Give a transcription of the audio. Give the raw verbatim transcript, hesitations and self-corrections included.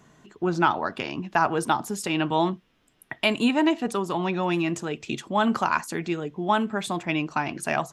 was not working. That was not sustainable. And even if it was only going in to like teach one class or do like one personal training client, because I also